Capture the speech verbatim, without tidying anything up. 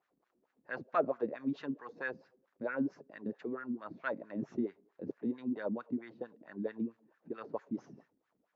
As part of the admission process, parents and the children must write an essay explaining their motivation and learning philosophies.